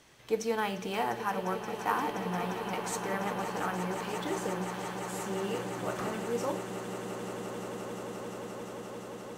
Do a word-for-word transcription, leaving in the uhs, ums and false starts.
Gives you an idea of how to work with that, and then you can experiment with it on your pages and see what kind of result.